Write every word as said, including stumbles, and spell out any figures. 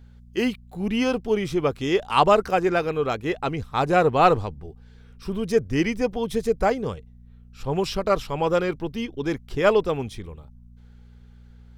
এই ক্যুরিয়র পরিষেবাকে আবার কাজে লাগানোর আগে আমি হাজারবার ভাববো। শুধু যে দেরিতে পৌঁছেছে তাই নয়, সমস্যাটার সমাধানের প্রতি ওদের খেয়ালও তেমন ছিল না।